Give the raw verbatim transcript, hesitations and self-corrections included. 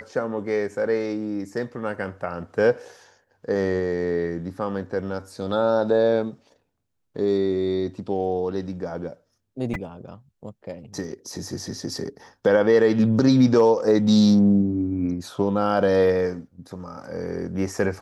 Diciamo che sarei sempre una cantante eh, di fama internazionale, eh, tipo Lady Gaga. Lady Gaga, ok. Sì, sì, sì, sì, sì, sì. Per avere il brivido eh, di suonare, insomma, eh, di essere